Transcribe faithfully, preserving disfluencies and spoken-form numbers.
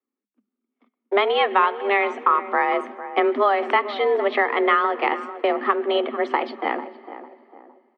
Many of Wagner's operas employ sections which are analogous to accompanied recitative.